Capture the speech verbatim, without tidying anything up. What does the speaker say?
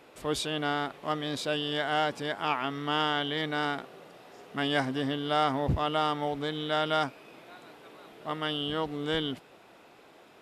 أنفسنا ومن سيئات أعمالنا، من يهده الله فلا مضل له ومن يضلل